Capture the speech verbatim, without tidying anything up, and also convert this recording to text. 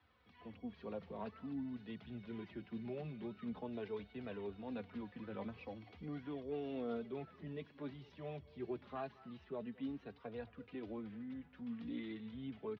qu'on trouve sur la foire à tout, des pins de Monsieur Tout-le-Monde, dont une grande majorité, malheureusement, n'a plus aucune valeur marchande. Nous aurons euh, donc une exposition qui retrace l'histoire du pins à travers toutes les revues, tous les livres